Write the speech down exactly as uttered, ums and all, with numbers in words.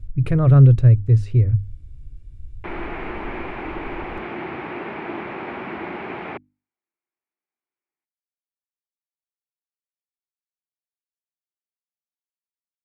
We cannot undertake this here.